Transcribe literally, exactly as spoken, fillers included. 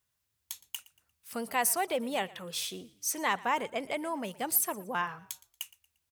Funkaso da miyar taushe suna ba da ɗanɗano mai gamsarwa.